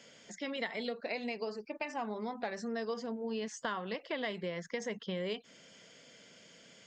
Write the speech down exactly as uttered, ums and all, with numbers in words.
Es que mira, el, lo que- el negocio que pensamos montar es un negocio muy estable, que la idea es que se quede